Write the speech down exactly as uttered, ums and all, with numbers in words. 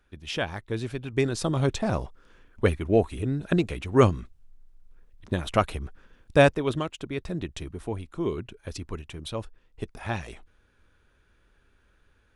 The shack as if it had been a summer hotel, where he could walk in and engage a room. It now struck him that there was much to be attended to before he could, as he put it to himself, hit the hay.